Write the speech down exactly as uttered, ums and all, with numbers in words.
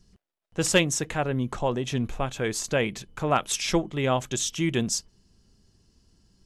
The Saints Academy College in Plateau State collapsed shortly after students